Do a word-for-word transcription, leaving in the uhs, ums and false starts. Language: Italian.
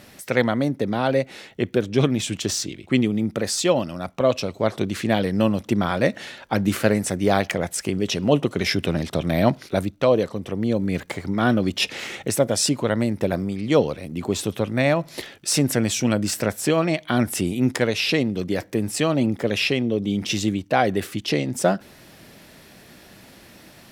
estremamente male e per giorni successivi. Quindi un'impressione, un approccio al quarto di finale non ottimale, a differenza di Alcaraz che invece è molto cresciuto nel torneo. La vittoria contro Miomir Kecmanovic è stata sicuramente la migliore di questo torneo, senza nessuna distrazione, anzi in crescendo di attenzione, in crescendo di incisività ed efficienza.